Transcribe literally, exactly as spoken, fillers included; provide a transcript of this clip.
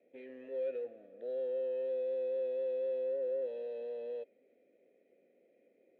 ولا الضالين